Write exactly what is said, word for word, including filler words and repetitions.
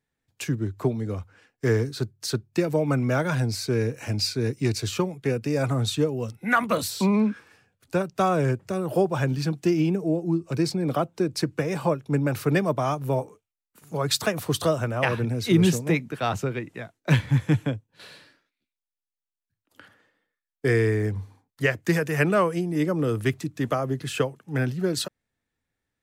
type komiker. Øh, så, så der, hvor man mærker hans, øh, hans øh, irritation, der, det er, når han siger ordet numbers. Mm. Der, der, der råber han ligesom det ene ord ud, og det er sådan en ret uh, tilbageholdt, men man fornemmer bare, hvor, hvor ekstremt frustreret han er ja, over den her situation. Indestængt raseri, ja. øh, ja, det her, det handler jo egentlig ikke om noget vigtigt, det er bare virkelig sjovt, men alligevel så